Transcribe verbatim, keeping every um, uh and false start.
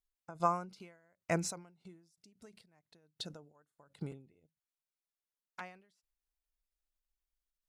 a volunteer, and someone who's deeply connected to the Ward four community. I understand